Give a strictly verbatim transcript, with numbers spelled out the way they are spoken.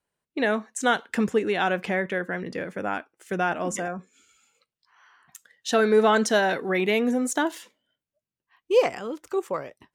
you know, it's not completely out of character for him to do it for that, for that also. Yeah. Shall we move on to ratings and stuff? Yeah, let's go for it.